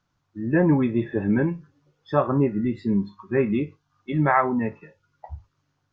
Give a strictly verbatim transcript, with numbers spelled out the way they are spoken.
Llan wid ifehmen, ttaɣen idlisen n teqbaylit i lemɛawna kan.